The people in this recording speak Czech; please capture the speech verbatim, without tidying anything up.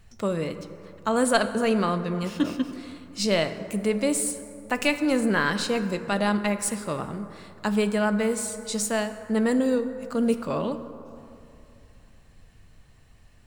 Odpověď. Ale za, zajímalo by mě to, že kdybys, tak jak mě znáš, jak vypadám a jak se chovám, a věděla bys, že se nemenuju jako Nicole,